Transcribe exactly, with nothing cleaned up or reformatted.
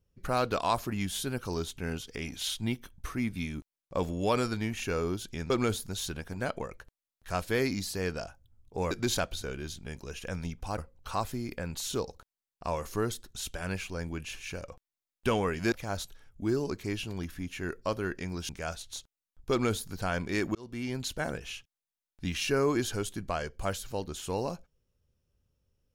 Proud to offer you Sinica listeners a sneak preview of one of the new shows in the Sinica network, Café y Seda, or this episode is in English, and the pod Coffee and Silk, our first Spanish-language show. Don't worry, this cast will occasionally feature other English guests, but most of the time it will be in Spanish. The show is hosted by Parsifal de Sola,